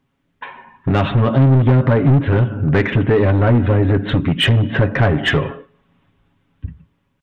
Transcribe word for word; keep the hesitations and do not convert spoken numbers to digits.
Nach nur einem Jahr bei Inter wechselte er leihweise zu Vicenza Calcio.